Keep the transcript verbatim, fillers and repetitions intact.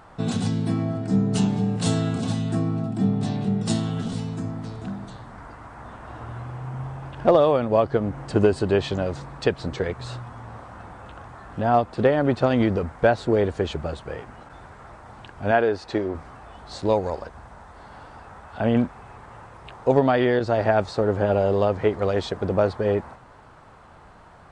Hello and welcome to this edition of Tips and Tricks. Now today I'm going to be telling you the best way to fish a buzzbait, and that is to slow roll it. I mean, over my years I have sort of had a love-hate relationship with the buzzbait.